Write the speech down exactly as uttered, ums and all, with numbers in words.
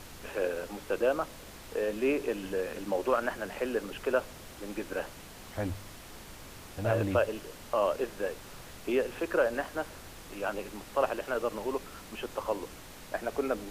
مستدامه للموضوع ان احنا نحل المشكله من جذرها. حلو. هنعمل ايه؟ اه ازاي؟ هي الفكره ان احنا يعني المصطلح اللي احنا نقدر نقوله مش التخلص، احنا كنا